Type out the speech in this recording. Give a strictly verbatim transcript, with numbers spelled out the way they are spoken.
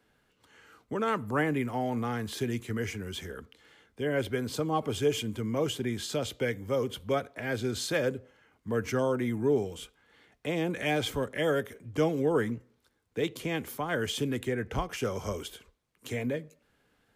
We're not branding all nine city commissioners here. There has been some opposition to most of these suspect votes, but as is said, majority rules. And as for Eric, don't worry, they can't fire syndicated talk show host, can they?